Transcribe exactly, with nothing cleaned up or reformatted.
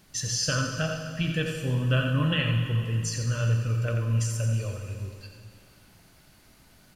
sessanta Peter Fonda non è un convenzionale protagonista di Hollywood.